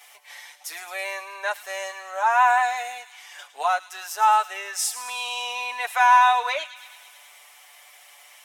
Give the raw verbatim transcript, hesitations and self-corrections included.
Doing nothing right. What does all this mean if I wake